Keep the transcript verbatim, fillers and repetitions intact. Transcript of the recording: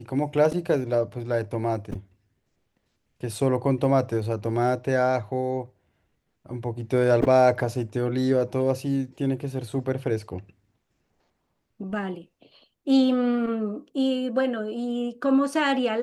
Como clásica es la, pues la de tomate, que es solo con tomate, o sea, tomate, ajo, un poquito de albahaca, aceite de oliva, todo así tiene que ser súper fresco. Vale. Y, mm, y bueno, ¿y cómo se haría